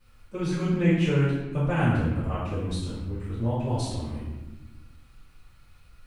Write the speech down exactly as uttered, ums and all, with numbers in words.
There was a good-natured abandon about Livingston which was not lost on me.